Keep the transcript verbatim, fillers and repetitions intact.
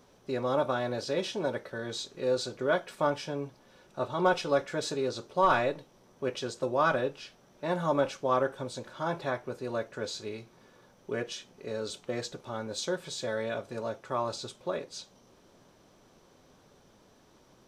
The amount of ionization that occurs is a direct function of how much electricity is applied, which is the wattage, and how much water comes in contact with the electricity, which is based upon the surface area of the electrolysis plates.